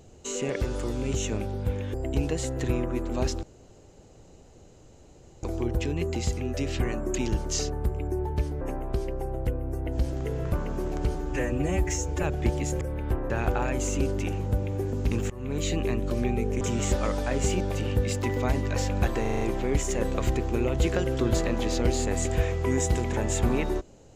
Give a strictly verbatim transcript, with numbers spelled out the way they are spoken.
share information. Industry with vast opportunities in different fields. The next topic is the I C T. Information and communications, or I C T, is defined as a diverse set of technological tools and resources used to transmit,